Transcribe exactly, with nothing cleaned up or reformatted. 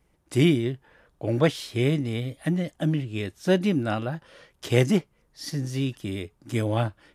디 공부 시에니 아니 아메리게 쩌림나라 개지 신지기 개와